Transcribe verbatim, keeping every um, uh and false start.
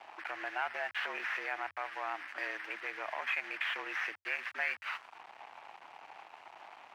promenadę przy ulicy Jana Pawła drugiego osiem i przy ulicy Pięknej.